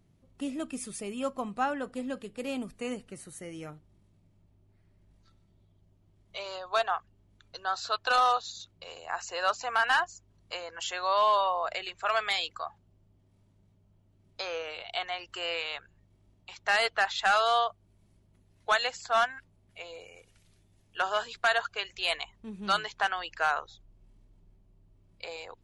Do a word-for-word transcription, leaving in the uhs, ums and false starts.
¿Qué es lo que sucedió con Pablo? ¿Qué es lo que creen ustedes que sucedió? Eh, bueno, nosotros eh, hace dos semanas eh, nos llegó el informe médico eh, en el que está detallado cuáles son eh, los dos disparos que él tiene, uh-huh. dónde están ubicados. Eh,